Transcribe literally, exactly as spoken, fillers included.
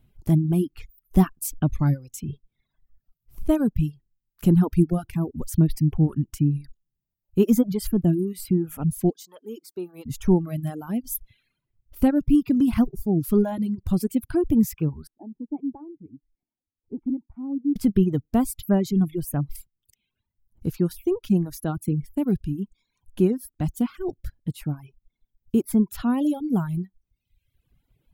then make that a priority. Therapy can help you work out what's most important to you. It isn't just for those who've unfortunately experienced trauma in their lives. Therapy can be helpful for learning positive coping skills and for setting boundaries. It can empower you to be the best version of yourself. If you're thinking of starting therapy, give BetterHelp a try. It's entirely online